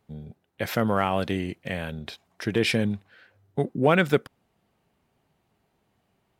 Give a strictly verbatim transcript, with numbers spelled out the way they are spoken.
ephemerality and tradition. One of the